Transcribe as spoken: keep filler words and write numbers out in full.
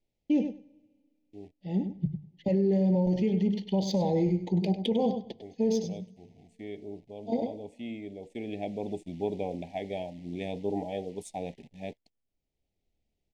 مم. فاهم؟ فالمواتير دي بتتوصل عليه كونتاكتورات اساسا. كونتاكتورات وفي وبرضه اه لو في لو في ريليهات برضه في البوردة ولا حاجة ليها دور معين، نبص على الريليهات.